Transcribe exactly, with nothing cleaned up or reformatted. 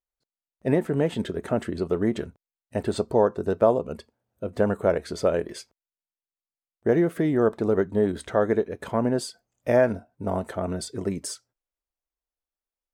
and information to the countries of the region and to support the development of democratic societies. Radio Free Europe delivered news targeted at communist and non-communist elites.